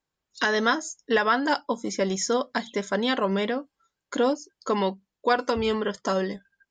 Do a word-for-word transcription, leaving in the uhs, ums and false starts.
Además, la banda oficializó a Estefanía Romero Cros como cuarto miembro estable.